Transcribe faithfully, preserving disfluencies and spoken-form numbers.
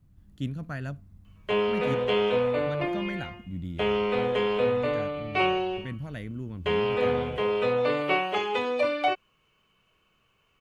กินเข้าไปแล้วไม่กินมันก็ไม่หลับอยู่ดีจะเป็นเพราะอะไรไม่รู้มัน